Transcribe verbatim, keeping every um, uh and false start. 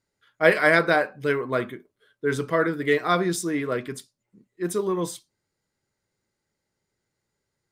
I, I had that. There, like, there's a part of the game. Obviously, like it's it's a little.